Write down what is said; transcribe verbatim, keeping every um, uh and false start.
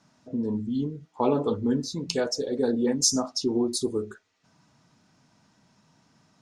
In Wien, Holland und München kehrte Egger-Lienz nach Tirol zurück.